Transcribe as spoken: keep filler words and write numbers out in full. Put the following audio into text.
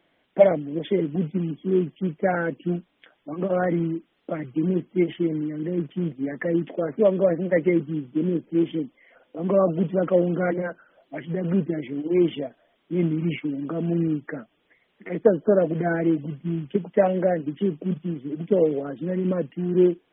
paramhosva yekuti musi wechitatu vanga vari pademonstration yanga ichinzi yakaitwa asi vanga vasingachaiti demonstration, vanga vakuti vakaungana vachida kuita zhowezha nemhirizhonga munyika. Saka isazitaura kudare kuti chekutanga ndechekuti zviri kutaurwa hazvina nematuro